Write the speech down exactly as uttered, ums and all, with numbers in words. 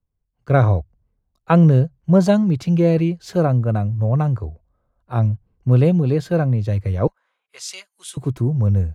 ग्राहक: "आंनो मोजां मिथिंगायारि सोरां गोनां न' नांगौ, आं मोले-मोले सोरांनि जायगायाव एसे उसुखुथु मोनो।"